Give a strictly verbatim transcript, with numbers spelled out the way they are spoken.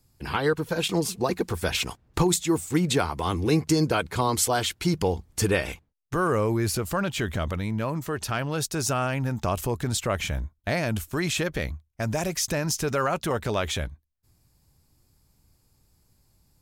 And hire professionals like a professional. Post your free job on linkedin dot com slash people today. Burrow is a furniture company known for timeless design and thoughtful construction, and free shipping, and that extends to their outdoor collection.